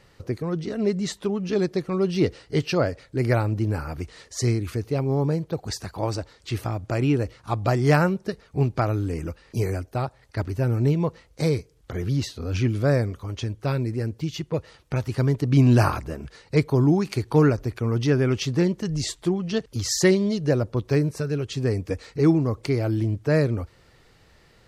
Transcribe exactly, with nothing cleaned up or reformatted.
La tecnologia ne distrugge le tecnologie, e cioè le grandi navi. Se riflettiamo un momento, questa cosa ci fa apparire abbagliante un parallelo. In realtà Capitano Nemo è previsto da Jules Verne con cent'anni di anticipo praticamente Bin Laden. È colui che con la tecnologia dell'Occidente distrugge i segni della potenza dell'Occidente. È uno che all'interno